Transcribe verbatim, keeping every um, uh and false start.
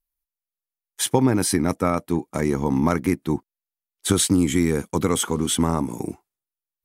Vzpomene si na tátu a jeho Margitu, co s ní žije od rozchodu s mámou.